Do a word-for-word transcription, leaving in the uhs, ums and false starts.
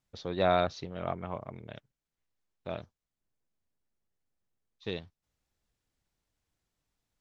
Eso ya sí me va mejor. me- ¿sabes? Sí,